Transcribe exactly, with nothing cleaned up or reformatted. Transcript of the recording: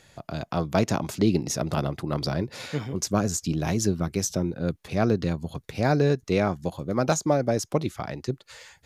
äh, weiter am Pflegen ist, am dran am Tun am Sein. Mhm. Und zwar ist es die Leise, war gestern äh, Perle der Woche. Perle der Woche. Wenn man das mal bei Spotify eintippt,